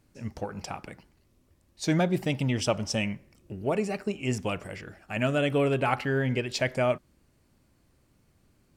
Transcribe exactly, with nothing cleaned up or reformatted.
important topic. So you might be thinking to yourself and saying, what exactly is blood pressure? I know that I go to the doctor and get it checked out.